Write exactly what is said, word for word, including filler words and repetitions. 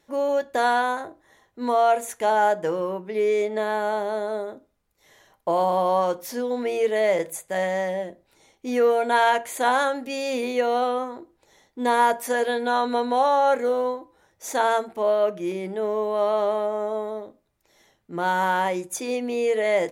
Guta morska Dublina. Ocu mi recte, junak sam bio, na Crnom moru sam poginuo. Majci mi recte,